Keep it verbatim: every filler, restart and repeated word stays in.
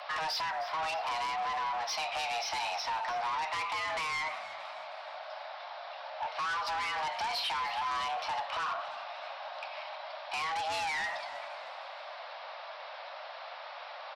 at a certain point, and it went on the C P V C, so it comes all the way back down there. It follows around the discharge line to the pump. Down to here.